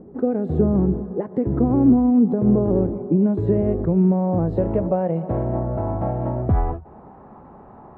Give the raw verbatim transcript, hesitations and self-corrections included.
Corazón late como un tambor y no sé cómo hacer que pare.